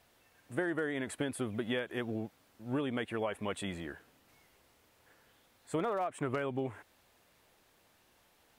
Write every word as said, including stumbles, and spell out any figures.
very, very inexpensive, but yet it will really make your life much easier. So another option available